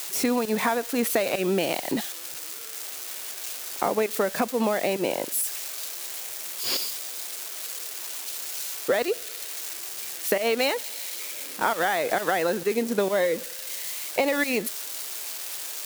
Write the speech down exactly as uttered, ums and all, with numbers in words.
Two, when you have it, please say amen. I'll wait for a couple more amens. Ready? Say amen. All right, all right, let's dig into the word. And it reads,